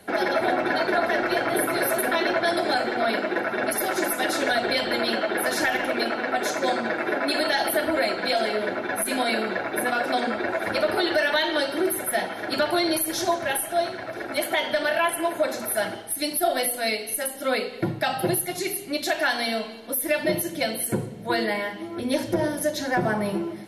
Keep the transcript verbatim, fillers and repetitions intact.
И покуль не сошел простой, мне стать до маразму хочется свинцовой своей сестрой, как выскочить нечаканную у сребной цукенцы, вольная и нехто зачарованный.